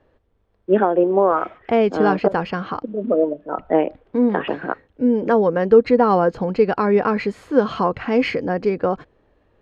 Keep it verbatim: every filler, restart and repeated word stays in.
你好，林默。哎，曲老师，早上好。听众朋友们好。哎，嗯，早上好。嗯，那我们都知道啊，从这个二月二十四号开始呢，这个